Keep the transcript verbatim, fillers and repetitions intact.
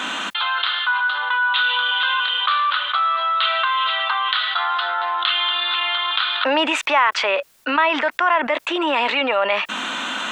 Mi dispiace, ma il dottor Albertini è in riunione.